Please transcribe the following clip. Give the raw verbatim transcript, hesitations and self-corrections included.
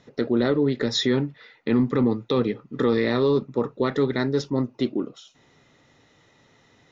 espectacular ubicación en un promontorio, rodeado por cuatro grandes montículos.